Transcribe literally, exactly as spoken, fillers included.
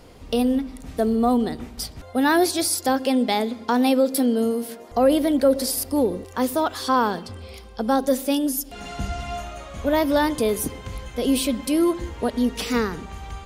in the moment. When I was just stuck in bed, unable to move or even go to school, I thought hard about the things. What I've learned is that you should do what you can.